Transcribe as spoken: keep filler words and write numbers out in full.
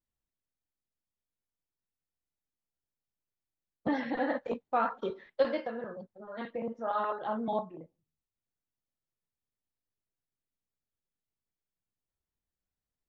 Infatti, ti ho detto a me non mettono neanche dentro al, al mobile.